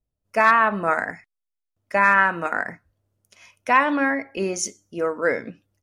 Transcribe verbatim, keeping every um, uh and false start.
Kamer, kamer. Kamer is your room.